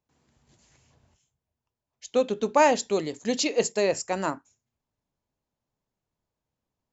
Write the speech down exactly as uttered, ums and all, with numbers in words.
что ты тупая что ли включи стс канал